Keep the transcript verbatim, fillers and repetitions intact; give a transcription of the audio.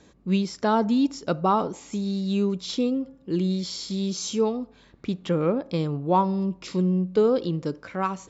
We studied about Seah Eu Chin, Lee Shih Shiong Peter and Wang Chunde in the class